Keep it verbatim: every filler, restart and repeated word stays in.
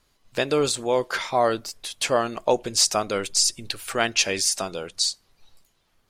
Vendors work hard to turn open standards into franchise standards.